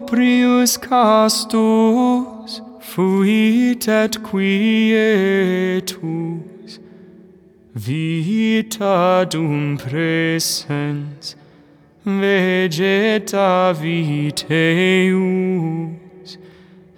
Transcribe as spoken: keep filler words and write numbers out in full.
prius castus fuit et quietus, vita dum praesens vegeta viteus.